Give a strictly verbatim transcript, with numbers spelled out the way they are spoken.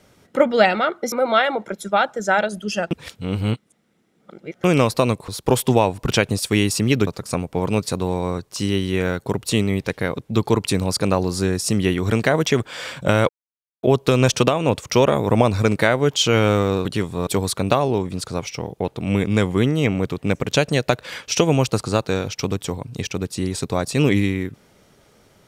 проблема. Ми маємо працювати зараз дуже активно. Ну і наостанок спростував причетність своєї сім'ї, до так само повернутися до тієї корупційної, таке до корупційного скандалу з сім'єю Гринкевичів. От нещодавно, от вчора, Роман Гринкевич хотів цього скандалу, він сказав, що от ми не винні, ми тут не причетні. Так, що ви можете сказати щодо цього і щодо цієї ситуації? Ну і